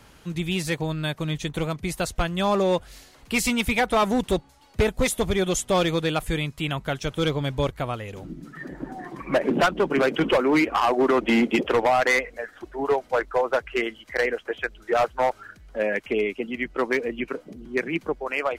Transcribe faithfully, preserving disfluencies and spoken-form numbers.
Condivise con, con il centrocampista spagnolo. Che significato ha avuto per questo periodo storico della Fiorentina un calciatore come Borja Valero? Beh, intanto prima di tutto a lui auguro di, di trovare nel futuro qualcosa che gli crei lo stesso entusiasmo eh, che, che gli, riprove, gli, gli riproponeva ai